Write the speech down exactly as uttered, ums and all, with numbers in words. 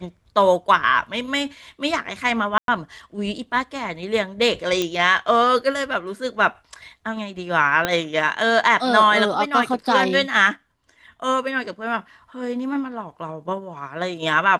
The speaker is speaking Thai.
โตกว่าไม่ไม่ไม่อยากให้ใครมาว่าแบบอุ๊ยอีป้าแก่นี่เลี้ยงเด็กอะไรอย่างเงี้ยเออก็เลยแบบรู้สึกแบบเอาไงดีวะอะไรอย่างเงี้ยเออแอบเออนอยเออแล้วก็ไปเอานก็เข้าใจ อยกับเพื่อนด้วยนะเออไปนอนกับเพื่อนแบบเฮ้ยนี่มันมาหลอกเราปะวะอะไรอย่างเงี้ยแบบ